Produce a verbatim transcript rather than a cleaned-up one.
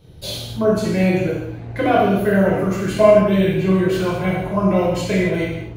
Emergency management. Come out to the fair on First Responder Day and enjoy yourself. Have a corn dog, stay late.